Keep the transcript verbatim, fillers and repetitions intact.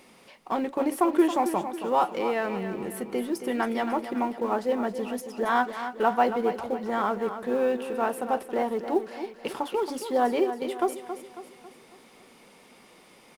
En ne connaissant qu'une chanson, tu vois. Et euh, c'était juste une amie à moi qui m'a encouragée, elle m'a dit juste viens, la vibe elle est trop bien avec eux, tu vas, ça va te plaire et tout. Et franchement, j'y suis allée et je pense